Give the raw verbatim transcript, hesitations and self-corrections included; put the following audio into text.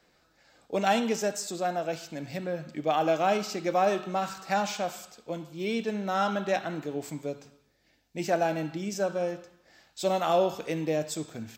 Und eingesetzt zu seiner Rechten im Himmel über alle Reiche, Gewalt, Macht, Herrschaft und jeden Namen, der angerufen wird, nicht allein in dieser Welt, sondern auch in der Zukunft.